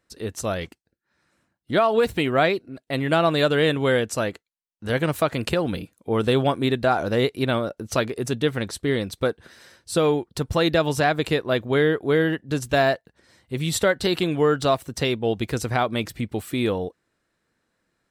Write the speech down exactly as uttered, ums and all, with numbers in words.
it's like, you're all with me, right? And you're not on the other end where it's like, they're going to fucking kill me, or they want me to die, or they, you know, it's like, it's a different experience. But so to play devil's advocate, like where, where does that, if you start taking words off the table because of how it makes people feel,